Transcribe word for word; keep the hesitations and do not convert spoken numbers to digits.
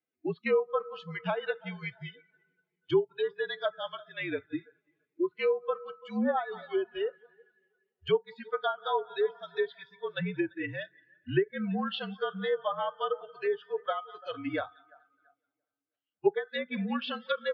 उसके ऊपर कुछ मिठाई रखी हुई थी जो उपदेश देने का सामर्थ्य नहीं रखती, उसके ऊपर कुछ चूहे आए हुए थे जो किसी प्रकार का उपदेश संदेश किसी को नहीं देते हैं, लेकिन मूल शंकर ने वहां पर उपदेश को प्राप्त कर लिया। वो कहते हैं कि मूल शंकर ने